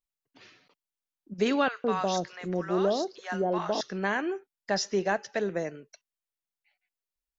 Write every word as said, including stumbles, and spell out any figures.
Viu al bosc nebulós i al bosc nan castigat pel vent.